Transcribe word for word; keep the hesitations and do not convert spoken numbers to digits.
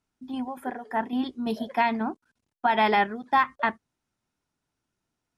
Antiguo ferrocarril mexicano para la ruta Ap.